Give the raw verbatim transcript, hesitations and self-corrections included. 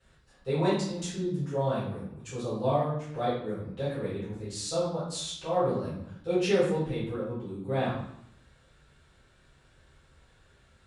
They went into the drawing room, which was a large, bright room decorated with a somewhat startling, though cheerful paper of a blue ground.